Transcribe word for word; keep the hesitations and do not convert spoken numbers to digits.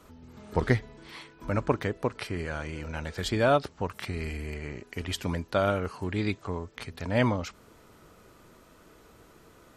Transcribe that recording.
¿Por qué? Bueno, ¿por qué? Porque hay una necesidad, porque el instrumental jurídico que tenemos